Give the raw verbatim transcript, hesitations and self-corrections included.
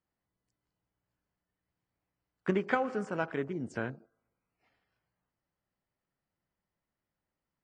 Când îi cauți însă la credință,